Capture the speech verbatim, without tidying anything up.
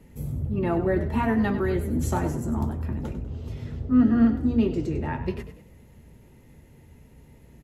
you know, where the pattern number is and sizes and all that kind of thing. Mm-hmm. You need to do that because